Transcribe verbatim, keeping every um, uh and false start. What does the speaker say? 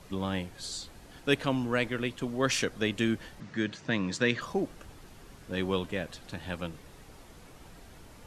lives. They come regularly to worship. They do good things. They hope they will get to heaven.